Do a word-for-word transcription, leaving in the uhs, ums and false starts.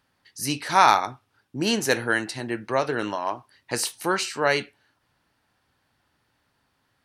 Zikah means that her intended brother-in-law has first right